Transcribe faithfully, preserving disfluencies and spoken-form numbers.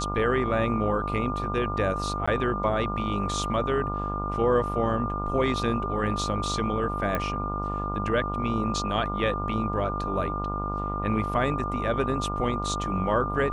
Barry Langmore came to their deaths either by being smothered, chloroformed, poisoned, or in some similar fashion, the direct means not yet being brought to light. And we find that the evidence points to Margaret